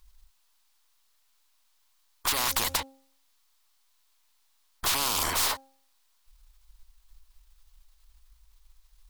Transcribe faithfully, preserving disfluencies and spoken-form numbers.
Jacket. Please.